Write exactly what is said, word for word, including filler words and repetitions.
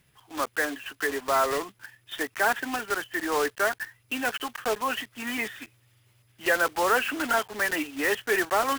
έχουμε απέναντι στο περιβάλλον, σε κάθε μας δραστηριότητα, είναι αυτό που θα δώσει τη λύση. Για να μπορέσουμε να έχουμε ένα υγιές περιβάλλον